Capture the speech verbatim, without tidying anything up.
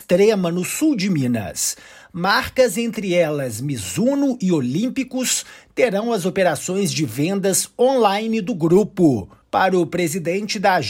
Extrema, no sul de Minas. Marcas, entre elas Mizuno e Olímpicos, terão as operações de vendas online do grupo. Para o presidente da